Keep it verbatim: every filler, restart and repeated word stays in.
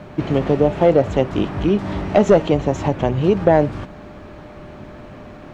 működő fejlesztették ki ezerkilencszázhetvenhétben